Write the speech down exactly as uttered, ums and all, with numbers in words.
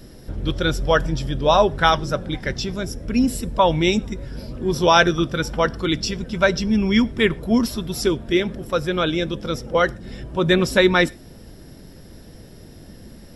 do transporte individual, carros aplicativos, principalmente o usuário do transporte coletivo, que vai diminuir o percurso do seu tempo fazendo a linha do transporte, podendo sair mais